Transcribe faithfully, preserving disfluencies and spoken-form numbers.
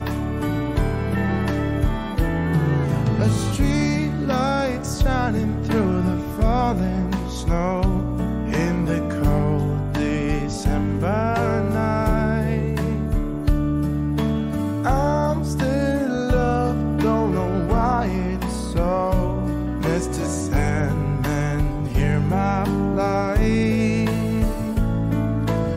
A street light shining through the falling snow in the cold December night. I'm still up, don't know why it's so. Mister Sandman, hear my plight.